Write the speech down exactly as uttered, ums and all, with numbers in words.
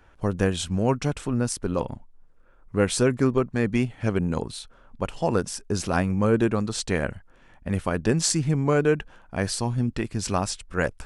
for there is more dreadfulness below. Where Sir Gilbert may be, heaven knows, but Hollins is lying murdered on the stair, and if I didn't see him murdered, I saw him take his last breath.